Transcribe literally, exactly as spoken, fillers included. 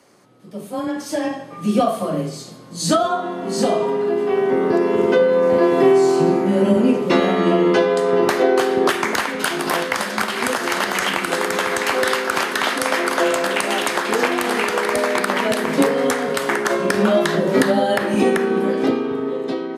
Που το φώναξε δυο φορές. Ζω, ζω. Σημερώνει πάλι.